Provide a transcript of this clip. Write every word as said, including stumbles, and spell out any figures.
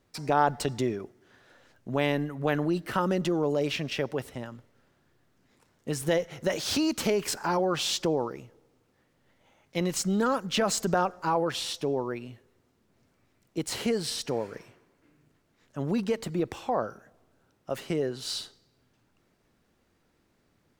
God to do when, when we come into a relationship with him is that, that he takes our story, and it's not just about our story, it's his story. And we get to be a part of his